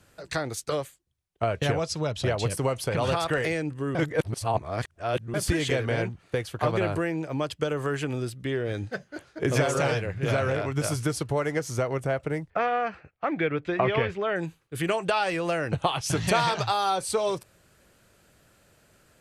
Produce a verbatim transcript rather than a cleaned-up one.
kind of stuff. Uh, yeah, what's the website? Yeah, what's Chip? the website? Oh, that's great. And brew. uh, we'll see you again, man. man. Thanks for coming. I'm gonna on. bring a much better version of this beer in. Is that right? Is yeah, that right? Yeah, well, this yeah. is disappointing us. Is that what's happening? Uh, I'm good with it. You okay. always learn. If you don't die, you learn. Awesome, Tom. Uh, so.